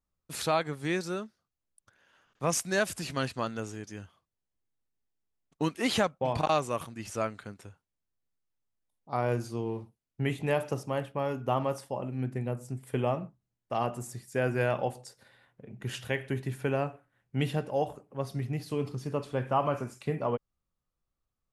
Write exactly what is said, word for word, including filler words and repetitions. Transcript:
Frage wäre, was nervt dich manchmal an der Serie? Und ich habe ein Boah, paar Sachen, die ich sagen könnte. also mich nervt das manchmal, damals vor allem mit den ganzen Fillern. Da hat es sich sehr, sehr oft äh, gestreckt durch die Filler. Mich hat auch, was mich nicht so interessiert hat, vielleicht damals als Kind, aber